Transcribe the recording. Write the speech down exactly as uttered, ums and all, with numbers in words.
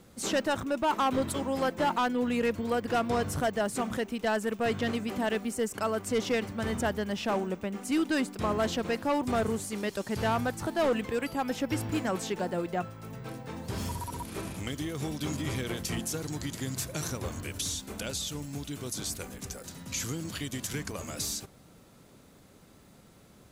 შეთანხმება ამოწურულად და ანულირებულად გამოაცხადა. სომხეთი და აზერბაიჯანი ვითარების ესკალაციაში ერთმანეთს ადანაშაულებენ. ძიუდოისტმა ლაშა ბექაურმა რუსი მეტოქე დაამარცხა და ოლიმპიური თამაშების ფინალში გადავიდა. Media Holdingi ჰერეთი წარმოგიდგენთ ახალ ამბებს. დასო მოდებაძესთან ერთად. ჩვენ ვყიდით რეკლამას.